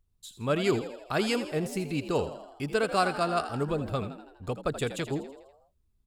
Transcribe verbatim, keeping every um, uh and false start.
మరియు ఐఎంఎన్సిటీ తో ఇతర కారకాల అనుబంధం గొప్ప చర్చకు